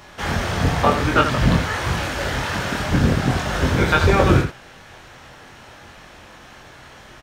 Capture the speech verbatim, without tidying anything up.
あ、飛び出した。写真は撮る。